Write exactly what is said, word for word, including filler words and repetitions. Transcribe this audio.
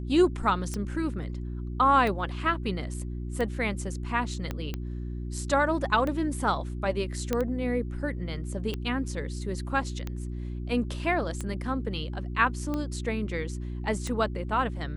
"You promise improvement. I want happiness," said Francis passionately, startled out of himself by the extraordinary pertinence of the answers to his questions, and careless in the company of absolute strangers as to what they thought of him.